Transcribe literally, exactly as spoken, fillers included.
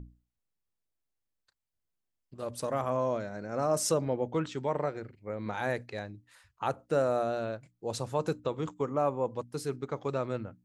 ده بصراحة اه يعني انا اصلا ما باكلش بره غير معاك يعني. حتى وصفات الطبيخ كلها ب- بتصل بيك اخدها منها.